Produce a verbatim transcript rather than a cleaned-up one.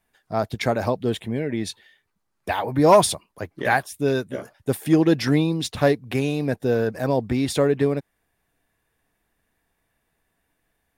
uh, to try to help those communities, that would be awesome. Like yeah. that's the, yeah. the the Field of Dreams type game that the M L B started doing